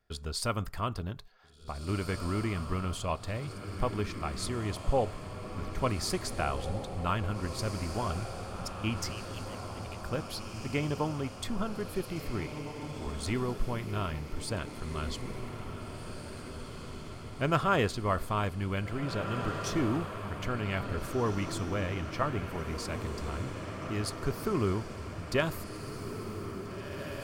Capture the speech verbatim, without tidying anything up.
The Seventh Continent by Ludovic Roudy and Bruno Sauté, published by Sirius Pulp, with twenty-six thousand nine hundred seventy-one, its eighteen clips, a gain of only two hundred fifty-three, or zero point nine percent from last week. And the highest of our five new entries at number two, returning after four weeks away and charting for the second time, is Cthulhu, Death